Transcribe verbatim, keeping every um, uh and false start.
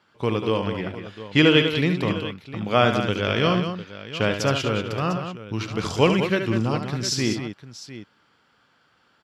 כל הדואר מגיע. הילרי קלינטון אמרה את זה בריאיון, שההצעה שלו לטראמפ הוא שבכל מקרה do not concede.